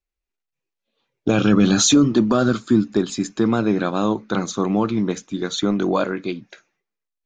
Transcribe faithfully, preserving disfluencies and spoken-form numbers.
La revelación de Butterfield del sistema de grabado transformó la investigación de Watergate.